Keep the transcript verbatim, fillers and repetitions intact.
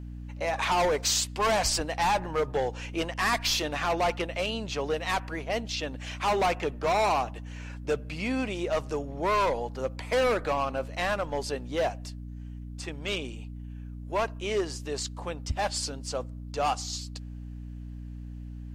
How express and admirable in action, how like an angel in apprehension, how like a god. The beauty of the world, the paragon of animals, and yet, to me, what is this quintessence of dust?